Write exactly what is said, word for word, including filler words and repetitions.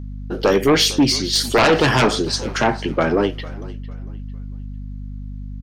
Diverse species fly to houses attracted by light.